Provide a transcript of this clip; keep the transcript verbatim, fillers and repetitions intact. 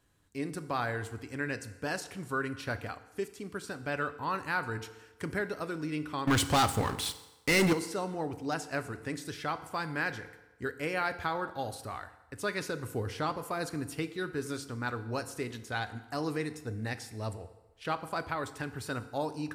into buyers with the internet's best converting checkout, fifteen percent better on average compared to other leading commerce platforms. And you'll sell more with less effort thanks to Shopify Magic, your A I-powered all-star. It's like I said before, Shopify is going to take your business no matter what stage it's at and elevate it to the next level. Shopify powers ten percent of all e-commerce